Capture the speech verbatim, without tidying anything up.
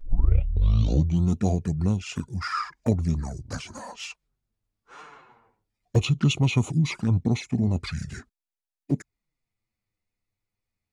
Ordinatata se už odvinou bez nás. Ocitli jsme se v úzkém prostoru na přídi.